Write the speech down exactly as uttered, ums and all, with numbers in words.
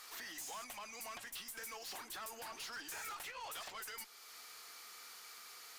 Feed one man woman to keep them no some gal one tree. They're not cute. That's why them